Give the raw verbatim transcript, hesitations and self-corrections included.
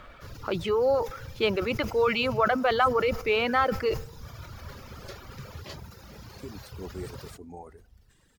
ஐயோ, எங்கள் வீட்டு கோழி உடம்பெல்லாம் ஒரே பேனாக இருக்குது.